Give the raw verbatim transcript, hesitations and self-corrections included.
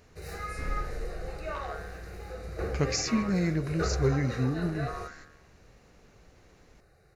как сильно я люблю свою юлю.